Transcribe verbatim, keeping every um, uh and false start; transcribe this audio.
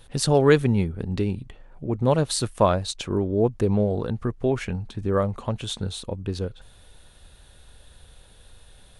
His whole revenue, indeed, would not have sufficed to reward them all in proportion to their unconsciousness of desert.